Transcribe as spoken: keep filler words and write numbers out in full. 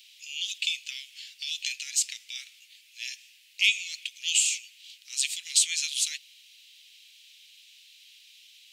no quintal ao tentar escapar, né, em Mato Grosso. As informações é do site